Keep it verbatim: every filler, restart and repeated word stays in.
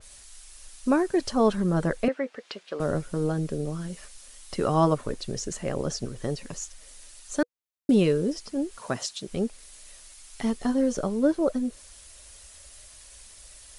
Margaret told her mother every particular of her London life, to all of which Missus Hale listened with interest, some amused and questioning, at others a little in